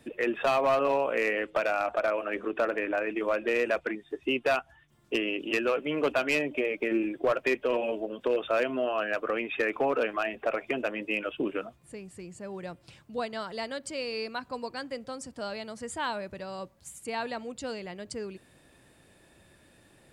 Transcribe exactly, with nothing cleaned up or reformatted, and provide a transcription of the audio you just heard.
el sábado eh, para, para bueno, disfrutar de la Delio Valdés, la Princesita, eh, y el domingo también que, que el cuarteto, como todos sabemos, en la provincia de Córdoba, en esta región, también tiene lo suyo, ¿no? Sí, sí, seguro. Bueno, la noche más convocante entonces todavía no se sabe, pero se habla mucho de la noche de Ulises.